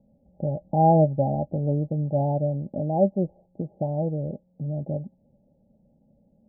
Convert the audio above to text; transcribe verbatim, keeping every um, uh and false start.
that all of that, I believe in that, and, and I just decided, you know, that